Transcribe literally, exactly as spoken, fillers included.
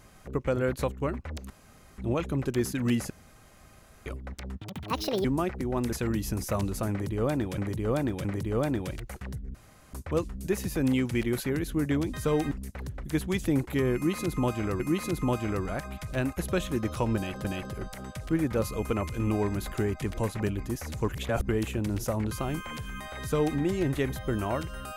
Propellerhead Software, and welcome to this recent video. Actually, you might be wondering, this is a recent sound design video anyway, video anyway, video anyway. Well, this is a new video series we're doing, so because we think uh, Reason's modular, Reason's modular rack, and especially the Combinator, really does open up enormous creative possibilities for collaboration and sound design. So me and James Bernard